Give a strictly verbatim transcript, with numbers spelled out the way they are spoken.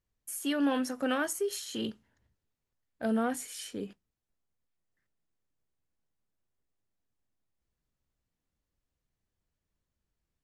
Se o nome, só que eu não assisti. Eu não assisti.